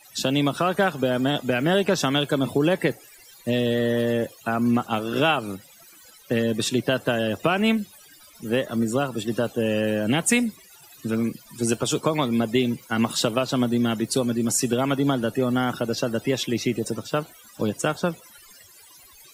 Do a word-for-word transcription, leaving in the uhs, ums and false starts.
שנים אחר כך, באמריקה, שאמריקה מחולקת, המערב בשליטת היפנים, והמזרח בשליטת הנאצים, וזה פשוט, קודם כל מדהים, המחשבה שם מדהימה, הביצוע מדהים, הסדרה מדהימה, לדעתי עונה חדשה, לדעתי השלישית יצאת עכשיו, או יצא עכשיו,